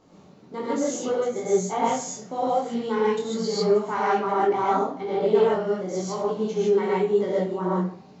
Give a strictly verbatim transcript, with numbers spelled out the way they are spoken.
Number sequence is S four three nine two zero five one L and the date of birth is fourteenth June nineteen thirty-one.